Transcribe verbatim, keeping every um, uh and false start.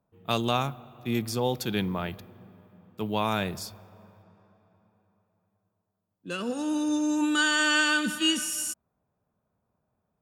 Allah, the Exalted in Might, the Wise.